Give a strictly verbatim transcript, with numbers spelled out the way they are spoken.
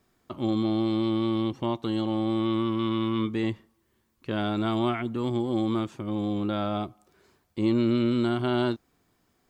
منفطر به كان وعده مفعولا إن هذا